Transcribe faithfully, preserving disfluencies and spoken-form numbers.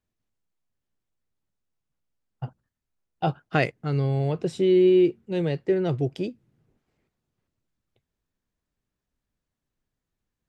あ、あ、はい。あのー私が今やってるのは簿記。